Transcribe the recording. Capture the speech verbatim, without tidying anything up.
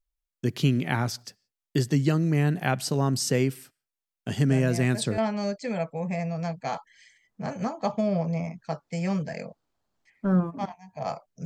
The king asked, "Is the young man Absalom safe?" Ahimaaz 私 answered, はあの内村航平のなんか、な、なんか本をね、買って読んだよ。うん。まあなんか、